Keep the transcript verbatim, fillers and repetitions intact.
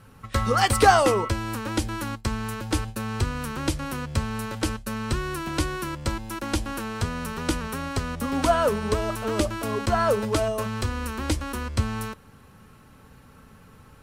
Let's go! Whoa, whoa, whoa, whoa, whoa.